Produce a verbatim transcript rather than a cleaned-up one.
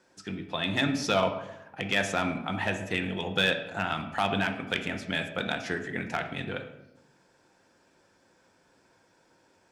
going to be playing him. So I guess I'm I'm hesitating a little bit. Um, probably not going to play Cam Smith, but not sure if you're going to talk me into it.